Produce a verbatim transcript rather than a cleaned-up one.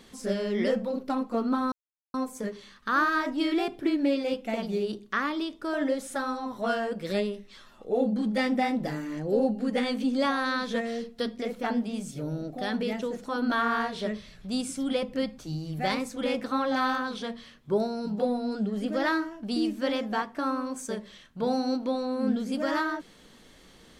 Le bon temps commence. Adieu les plumes et les cahiers, à l'école sans regret. Au bout d'un dindin, au bout d'un village, toutes les femmes disions qu'un bête au fromage, dix sous les petits, vingt sous les grands larges. Bon, bon, nous y voilà, vive les vacances. Bon, bon, nous y voilà.